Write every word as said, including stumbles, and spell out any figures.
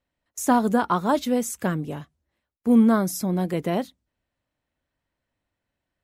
Sağda ağac və skamya. Bundan sona qədər